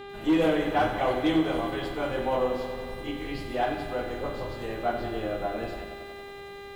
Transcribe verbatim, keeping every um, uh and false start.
I de veritat gaudiu de la festa de moros i cristians, perquè tots els lleidatans i lleidatanes